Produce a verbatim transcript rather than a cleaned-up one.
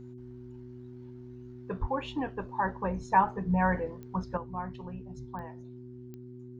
The portion of the parkway south of Meriden was built largely as planned.